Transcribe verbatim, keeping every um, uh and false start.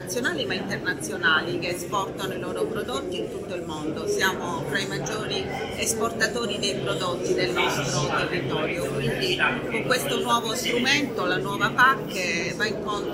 nazionali ma internazionali che esportano i loro prodotti in tutto il mondo. Siamo fra i maggiori esportatori dei prodotti del nostro territorio, quindi con questo nuovo strumento la nuova P A C va incontro